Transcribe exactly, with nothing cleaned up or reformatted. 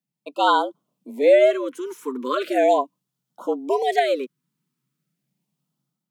काल वेळेर वचून फुटबॉल खेळ्ळो, खूब मजा आयली.